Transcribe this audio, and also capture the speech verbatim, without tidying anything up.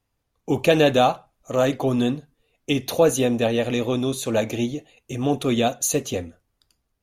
Au Canada, Räikkönen est troisième derrière les Renault sur la grille et Montoya septième.